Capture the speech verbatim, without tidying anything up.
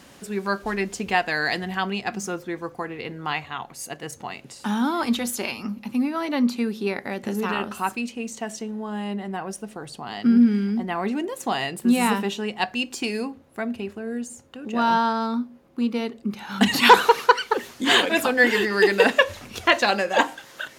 we've recorded together and then how many episodes we've recorded in my house at this point. Oh, interesting. I think we've only done two here at this we house. We did a coffee taste testing one, and that was the first one. Mm-hmm. And now we're doing this one. So this yeah. is officially Epi two from Kayfler's Dojo. Well, we did Dojo. I was wondering if you were going to catch on to that.